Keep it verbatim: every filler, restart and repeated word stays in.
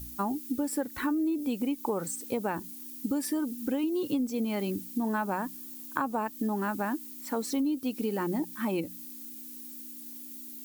बोसोरथामनि degree course एबा बोसोर ब्रैनि इन्जिनियारिं नङाबा आबाद नङाबा सावस्रिनि डिग्री लानो हायो।